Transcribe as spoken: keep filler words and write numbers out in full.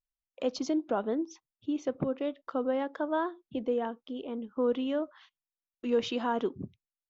Echizen Province, he supported Kobayakawa Hideaki and Horio Yoshiharu.